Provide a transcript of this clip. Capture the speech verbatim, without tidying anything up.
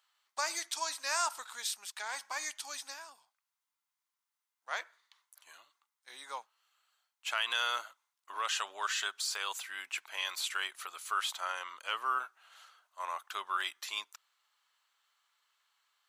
Buy your toys now for Christmas, guys. Buy your toys now. Right? Yeah. There you go. China, Russia warships sail through Japan Strait for the first time ever on October eighteenth.